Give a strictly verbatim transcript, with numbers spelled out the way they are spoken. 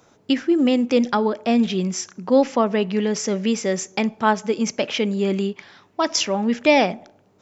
If we maintain our engines, go for regular services and pass the inspection yearly, what's wrong with that?